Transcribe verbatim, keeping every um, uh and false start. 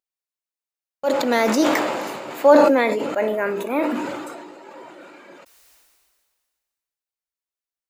Fourth magic fourth magic பண்ணி காமிக்கிறேன்.